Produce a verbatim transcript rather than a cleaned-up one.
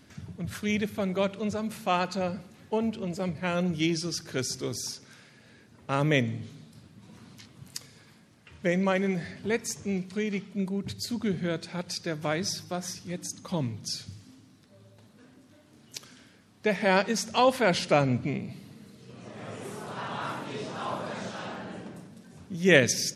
und Friede von Gott, unserem Vater und unserem Herrn Jesus Christus. Amen. Wer in meinen letzten Predigten gut zugehört hat, der weiß, was jetzt kommt. Der Herr ist auferstanden. Yes.